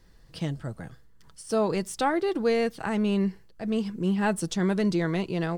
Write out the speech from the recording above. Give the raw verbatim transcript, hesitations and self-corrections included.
CAN program? So it started with, I mean, I mean, me has a term of endearment, you know,